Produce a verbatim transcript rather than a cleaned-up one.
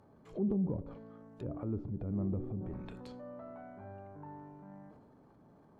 und um Gott, der alles miteinander verbindet.